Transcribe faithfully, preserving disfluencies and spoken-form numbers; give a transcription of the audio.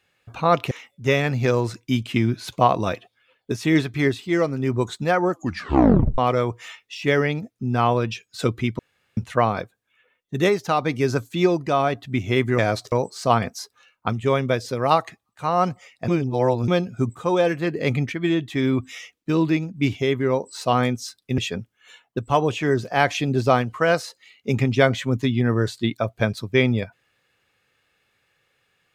podcast, Dan Hill's E Q Spotlight. The series appears here on the New Books Network, which motto, sharing knowledge so people can thrive. Today's topic is a field guide to behavioral science. I'm joined by Sarak Khan and Laurel Newman, who co-edited and contributed to Building Behavioral Science Innovation. The publisher is Action Design Press in conjunction with the University of Pennsylvania.